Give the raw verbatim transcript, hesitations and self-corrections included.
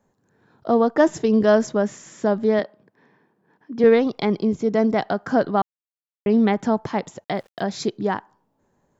a worker's fingers were severed during an incident that occurred while repairing metal pipes at a shipyard